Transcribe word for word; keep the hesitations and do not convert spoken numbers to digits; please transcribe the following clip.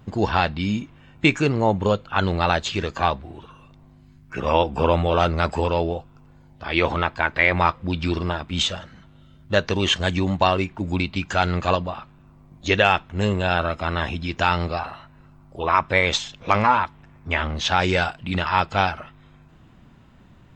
ku Hadi pikeun ngobrot anu ngalacir kabur. Goro-goromolan ngagorowok, tayohna katemak bujurna pisan, da terus ngajumpalik ku gulitikan kalebak. Jedak nengar kana hiji tanggal, kulapes lengak nyang saya dina akar.